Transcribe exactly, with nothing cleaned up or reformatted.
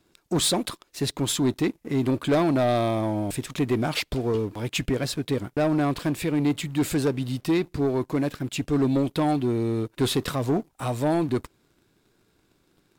au centre, c'est ce qu'on souhaitait. Et donc là, on a on fait toutes les démarches pour euh, récupérer ce terrain. Là, on est en train de faire une étude de faisabilité pour connaître un petit peu le montant de, de ces travaux avant de